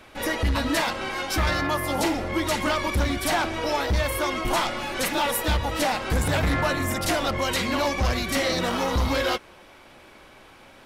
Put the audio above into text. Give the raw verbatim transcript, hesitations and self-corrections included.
Taking a nap, try and muscle who? We gon' grapple till you tap, or I hear something pop. It's not a Snapple cap, cause everybody's a killer, but ain't nobody dead. I'm rolling with a